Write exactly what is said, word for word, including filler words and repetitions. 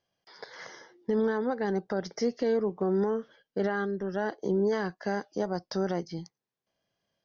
Nimwamagane politiki y'urugomo irandura imyaka y'abaturage.